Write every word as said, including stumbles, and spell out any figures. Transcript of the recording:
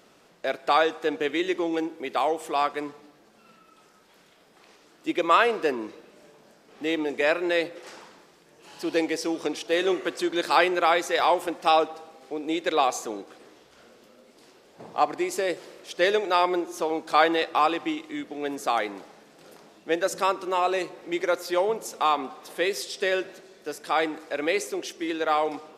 erteilten Bewilligungen mit Auflagen. Die Gemeinden nehmen gerne zu den Gesuchen Stellung bezüglich Einreise, Aufenthalt und Niederlassung. Aber diese Stellungnahmen sollen keine Alibiübungen sein. Wenn das kantonale Migrationsamt feststellt, dass kein Ermessungsspielraum